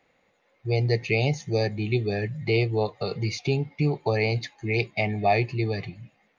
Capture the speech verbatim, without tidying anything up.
When the trains were delivered they wore a distinctive orange, grey and white livery.